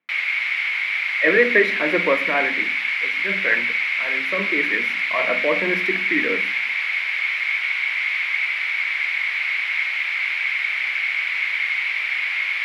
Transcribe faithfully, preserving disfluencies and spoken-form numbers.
Every fish has a personality, is different, and in some cases are opportunistic feeders.